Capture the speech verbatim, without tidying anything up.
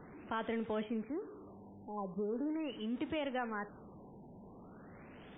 పాత్రను పోషించు. ఆ దేవుడిని ఇంటి పేరుగా మార్చు.